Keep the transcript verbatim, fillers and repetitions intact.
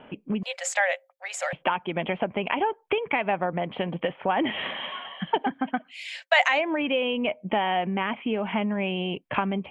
we need to start a resource document or something. I don't think I've ever mentioned this one. But I am reading the Matthew Henry commentary